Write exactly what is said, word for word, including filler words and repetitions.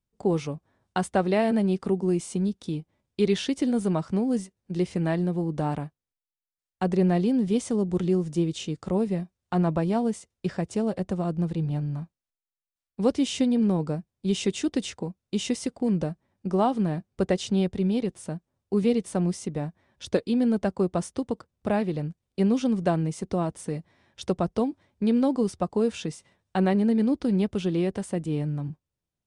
кожу, оставляя на ней круглые синяки, и решительно замахнулась для финального удара. Адреналин весело бурлил в девичьей крови, она боялась и хотела этого одновременно. Вот еще немного, еще чуточку, еще секунда, главное, поточнее примериться, уверить саму себя, что именно такой поступок правилен и нужен в данной ситуации, что потом, немного успокоившись, она ни на минуту не пожалеет о содеянном.